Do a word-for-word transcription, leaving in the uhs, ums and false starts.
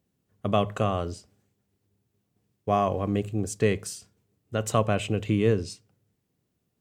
about cars. Wow, I'm making mistakes. That's how passionate he is.